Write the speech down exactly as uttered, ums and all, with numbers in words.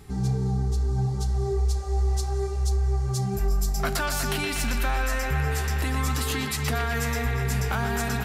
I tossed the keys to the valet, they ruled the streets of Cali. I had a